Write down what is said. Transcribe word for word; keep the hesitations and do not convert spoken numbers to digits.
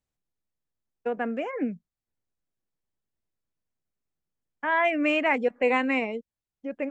Yo también. Ay, mira, yo te gané. Yo tengo